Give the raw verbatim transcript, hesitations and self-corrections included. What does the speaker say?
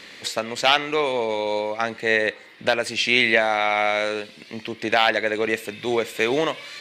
Stanno usando anche dalla Sicilia, in tutta Italia, categorie F due, F uno,